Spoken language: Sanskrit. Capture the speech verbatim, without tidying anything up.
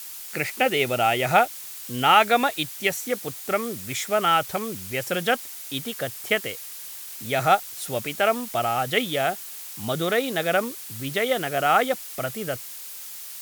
कृष्णदेवरायः नागम इत्यस्य पुत्रं विश्वनाथं व्यसृजत् इति कथ्यते, यः स्वपितरं पराजय्य मदुरैनगरं विजयनगराय प्रतिदत्।